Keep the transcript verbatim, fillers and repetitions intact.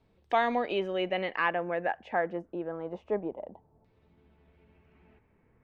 far more easily than an atom where that charge is evenly distributed.